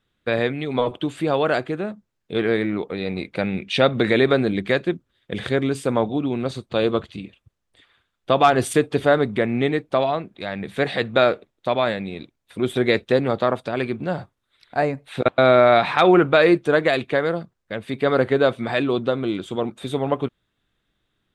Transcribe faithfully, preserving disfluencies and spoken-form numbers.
فاهمني، ومكتوب فيها ورقة كده. ال- ال- يعني كان شاب غالبا اللي كاتب: الخير لسه موجود والناس الطيبة كتير. طبعا الست فاهم اتجننت طبعا، يعني فرحت بقى طبعا، يعني الفلوس رجعت تاني وهتعرف تعالج ابنها. ايوه. فحاولت بقى ايه تراجع الكاميرا. كان في كاميرا كده في محل قدام السوبر، في سوبر ماركت